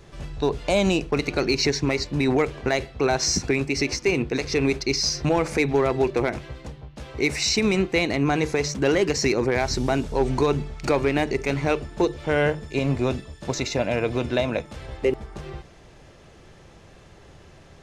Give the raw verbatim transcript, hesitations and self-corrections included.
to any political issues might be worked like last twenty sixteen election, which is more favorable to her. If she maintain and manifest the legacy of her husband of good governance, it can help put her in good position or a good limelight. Then